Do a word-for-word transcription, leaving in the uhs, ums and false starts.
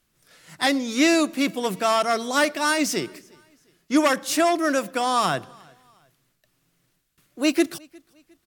And you, people of God, are like Isaac. You are children of God. We could